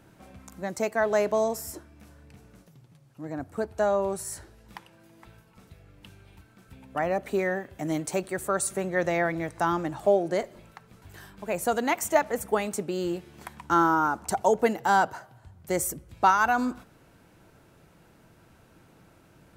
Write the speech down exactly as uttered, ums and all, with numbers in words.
We're gonna take our labels, we're gonna put those right up here, and then take your first finger there and your thumb and hold it. Okay, so the next step is going to be uh, to open up this bottom